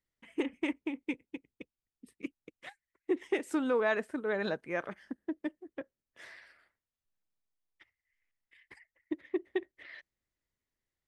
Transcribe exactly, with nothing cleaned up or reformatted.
Sí. Es un lugar, es un lugar en la tierra.